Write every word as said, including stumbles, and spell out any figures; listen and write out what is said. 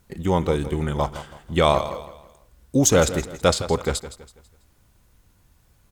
juontaja Junila ja useasti tässä podcast